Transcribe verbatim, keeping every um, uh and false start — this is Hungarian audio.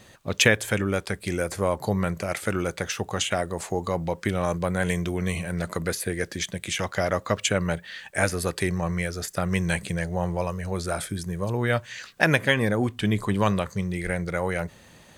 a chat felületek, illetve a kommentár felületek sokasága fog abban a pillanatban elindulni ennek a beszélgetésnek is akár a kapcsán, mert ez az a téma, amihez aztán mindenkinek van valami hozzáfűzni valója. Ennek ellenére úgy tűnik, hogy vannak mindig rendre olyan